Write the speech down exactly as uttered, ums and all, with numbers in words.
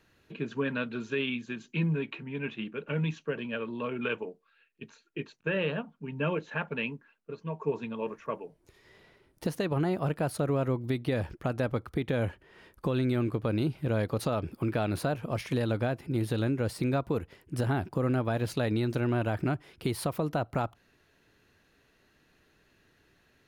is when a disease is in the community, but only spreading at a low level. It's it's there, we know it's happening, but it's not causing a lot of trouble. त्यस्तै भनाइ अर्का सरुवा रोग विज्ञ प्राध्यापक पिटर कोलिङयोनको पनि रहेको छ। उनका अनुसार अस्ट्रेलिया लगायत न्युजिल्यान्ड र सिङ्गापुर जहाँ कोरोना भाइरसलाई नियन्त्रणमा राख्न केही सफलता प्राप्त